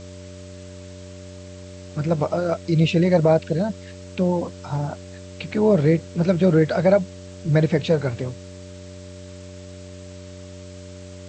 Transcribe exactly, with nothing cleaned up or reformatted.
मतलब इनिशियली अगर बात करें ना, तो हाँ, क्योंकि वो रेट, मतलब जो रेट अगर आप मैन्युफैक्चर करते हो